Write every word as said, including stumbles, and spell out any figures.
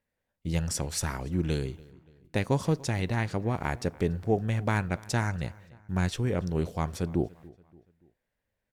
ยังสาวๆอยู่เลยแต่ก็เข้าใจได้ครับว่าอาจจะเป็นพวกแม่บ้านรับจ้างเนี่ยมาช่วยอำนวยความสะดวก